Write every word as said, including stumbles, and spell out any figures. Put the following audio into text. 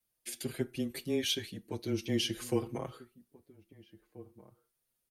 w trochę piękniejszych i potężniejszych formach.